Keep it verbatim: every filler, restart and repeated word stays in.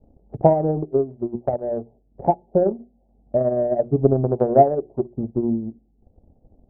Panem is the kind of captain. Uh, I've given him another relic, which is the